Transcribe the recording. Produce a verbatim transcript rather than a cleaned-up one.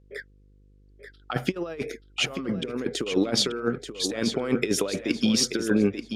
I feel like Sean McDermott, to a lesser standpoint, is like the Eastern